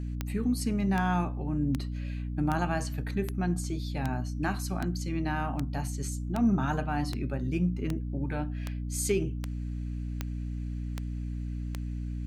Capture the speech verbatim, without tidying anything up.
Führungsseminar und normalerweise verknüpft man sich ja nach so einem Seminar und das ist normalerweise über LinkedIn oder Xing.